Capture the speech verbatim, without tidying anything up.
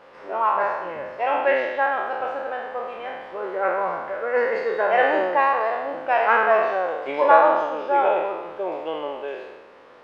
Não há mais dinheiro. Era um peixe que já não desapareceu também do continente. Pois, já não. Era muito caro, era muito caro esse peixe. Chamavam-se fujão.